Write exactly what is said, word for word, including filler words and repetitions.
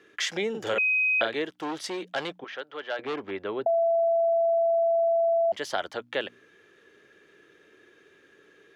लक्ष्मीन धर्म जागेर तुळसी आनी कुशध्व जागेर वेदवती सार्थक केलें.